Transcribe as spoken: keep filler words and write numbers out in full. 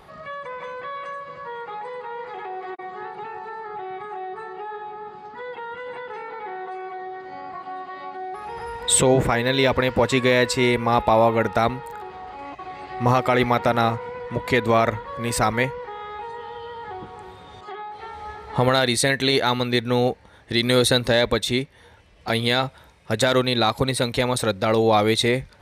So finally આપણે પહોંચી ગયા છીએ મા પાવાગઢ ધામ મહાકાળી માતાના મુખ્ય દ્વારની સામે। હમણાં રિસેન્ટલી આ મંદિરનું રિનોવેશન થયા પછી અહીંયા હજારોની લાખોની સંખ્યામાં શ્રદ્ધાળુઓ આવે છે